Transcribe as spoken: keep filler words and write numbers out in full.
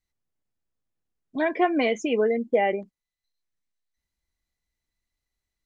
Anche a me, sì, volentieri.